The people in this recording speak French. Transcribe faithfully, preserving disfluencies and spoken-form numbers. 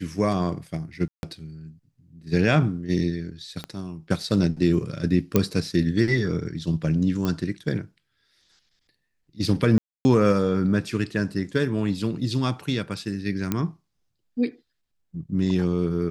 tu vois, enfin, je ne veux pas te désagréable, mais certaines personnes à des, à des postes assez élevés, euh, ils n'ont pas le niveau intellectuel. Ils n'ont pas le niveau euh, maturité intellectuelle. Bon, ils ont, ils ont appris à passer des examens, oui. mais euh,